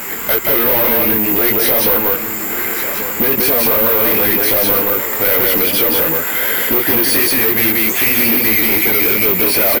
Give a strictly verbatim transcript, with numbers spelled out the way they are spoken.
I put it on in late summer, mid-summer, early late summer, that was mid-summer, looking to see if maybe feeding the, the, the, this out.